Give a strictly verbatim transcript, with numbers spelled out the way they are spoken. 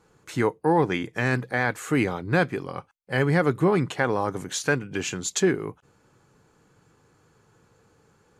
pure early and ad-free on Nebula, and we have a growing catalog of extended editions too.